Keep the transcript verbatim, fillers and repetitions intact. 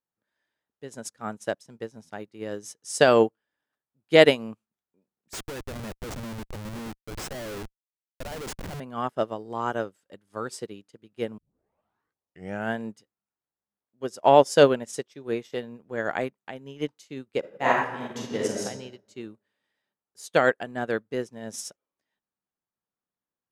business concepts and business ideas. So getting Square Donut wasn't anything new per se, but I was coming off of a lot of adversity to begin with, and was also in a situation where I, I needed to get back into business. I needed to start another business.